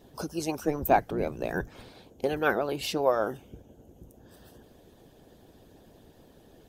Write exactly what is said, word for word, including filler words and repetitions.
cookies and cream factory over there. And I'm not really sure